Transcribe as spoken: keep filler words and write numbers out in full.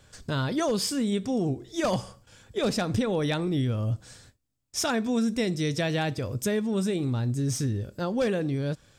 那又是一部又又想骗我养女儿。上一部是电劫加加九，这一部是隐瞒之事。那为了女儿，